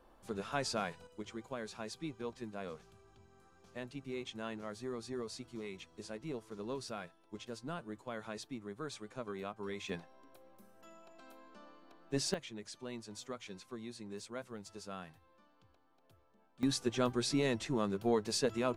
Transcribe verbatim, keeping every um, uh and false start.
For the high side, which requires high-speed built-in diode, N T P H nine R zero zero C Q H is ideal for the low side, which does not require high-speed reverse recovery operation. This section explains instructions for using this reference design. Use the jumper C N two on the board to set the output